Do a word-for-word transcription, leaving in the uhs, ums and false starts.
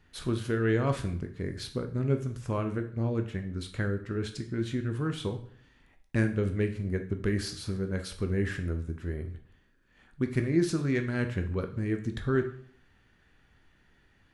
This was very often the case, but none of them thought of acknowledging this characteristic as universal and of making it the basis of an explanation of the dream. We can easily imagine what may have deterred